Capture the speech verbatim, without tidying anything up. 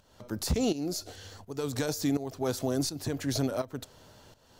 upper teens with those gusty northwest winds and temperatures in the upper